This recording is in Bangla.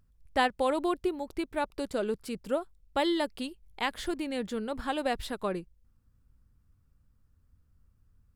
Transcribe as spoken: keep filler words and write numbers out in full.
তার পরবর্তী মুক্তিপ্রাপ্ত চলচ্চিত্র 'পল্লক্কি' একশো দিনের জন্য ভাল ব্যবসা করে।